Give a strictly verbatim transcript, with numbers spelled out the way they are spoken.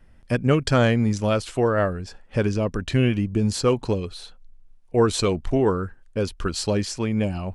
At no time these last four hours had his opportunity been so close, or so poor, as precisely now,